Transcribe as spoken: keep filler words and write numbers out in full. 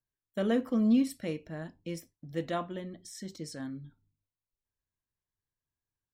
The local newspaper is "The Dublin Citizen".